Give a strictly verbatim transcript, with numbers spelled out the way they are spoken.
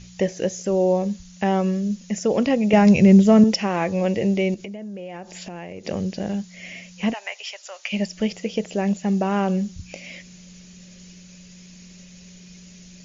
das ist so, ähm, ist so untergegangen in den Sonntagen und in den in der Mehrzeit. Und äh, ja, da merke ich jetzt so, okay, das bricht sich jetzt langsam Bahn.